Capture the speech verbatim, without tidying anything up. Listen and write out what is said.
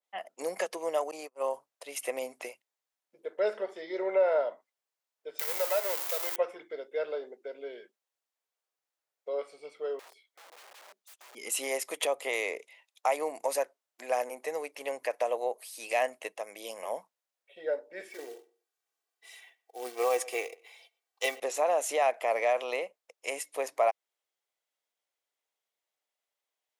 Nunca tuve una Wii, bro, tristemente. Si te puedes conseguir una de segunda mano, está muy fácil piratearla y meterle todos esos juegos. Sí, he escuchado que hay un, o sea, la Nintendo Wii tiene un catálogo gigante también, ¿no? Gigantísimo. Uy, bro, es que empezar así a cargarle es pues para